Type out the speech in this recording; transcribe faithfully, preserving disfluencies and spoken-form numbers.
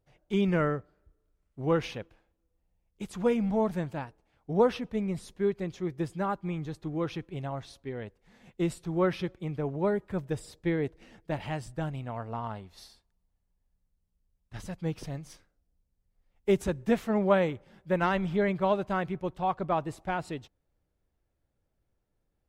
inner worship. It's way more than that. Worshiping in spirit and truth does not mean just to worship in our spirit. It's to worship in the work of the Spirit that has done in our lives. Does that make sense? It's a different way than I'm hearing all the time people talk about this passage.